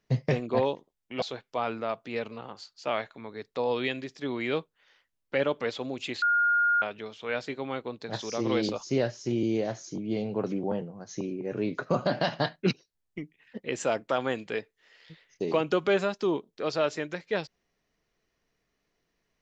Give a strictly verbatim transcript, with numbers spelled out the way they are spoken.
Tengo brazo, espalda, piernas, ¿sabes? Como que todo bien distribuido, pero peso muchísimo. O sea, yo soy así como de contextura Así, gruesa. sí, así, así bien gordibueno, así rico. Exactamente. Sí. ¿Cuánto pesas tú? O sea, ¿sientes que has